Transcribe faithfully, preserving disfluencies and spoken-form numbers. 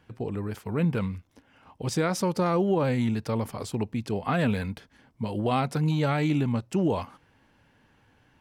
po le referendum. O se asa o tā ua i le tala whaasolopito Ireland, ma uātangi ai le matua.